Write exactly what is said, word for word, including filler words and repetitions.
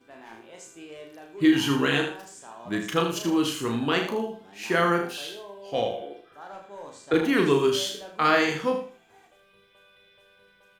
Here's a rant that comes to us from Michael Sharips Hall. Uh, Dear Lewis, I hope